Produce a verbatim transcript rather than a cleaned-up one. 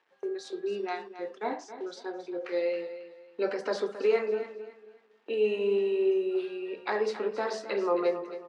tiene su vida detrás, no sabes lo que, lo que está sufriendo, y a disfrutar el momento.